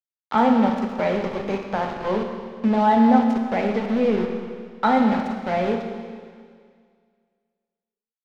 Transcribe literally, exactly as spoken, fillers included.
I'm not afraid of a big bad wolf. No, I'm not afraid of you. I'm not afraid.